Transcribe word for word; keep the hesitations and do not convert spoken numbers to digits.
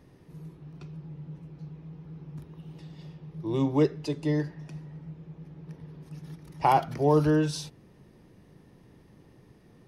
Lou Whitaker, Pat Borders,